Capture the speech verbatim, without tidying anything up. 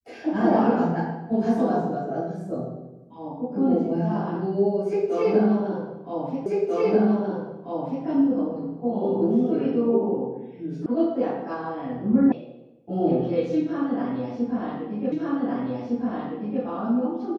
아 나 그거 알아? 봤다. 어 봤어, 봤어, 어. 봤어. 나도 봤어. 어 그거는 그거 뭐야 진짜 그거 색채가 너무 어 색채가 색채가 어 색감도 너무 어 좋고 너무 예쁘고 스토리도 음. 그것도 약간 눈물 나 어. 이렇게 심판은 아니야, 심판 아닌데 되게 심판은 아니야, 심판 아닌데 되게 마음이 엄청